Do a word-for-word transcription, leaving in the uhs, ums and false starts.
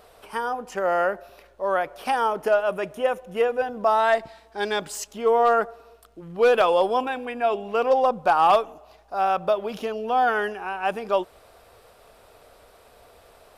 counter or account of a gift given by an obscure widow, a woman we know little about, uh, but we can learn, I think, a